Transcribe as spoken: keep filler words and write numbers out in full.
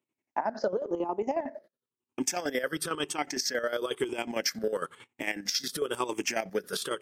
Absolutely. I'll be there. I'm telling you, every time I talk to Sarah, I like her that much more. And she's doing a hell of a job with the Star